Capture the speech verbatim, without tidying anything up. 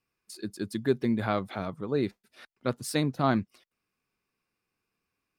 It's it's it's a good thing to have have relief, but at the same time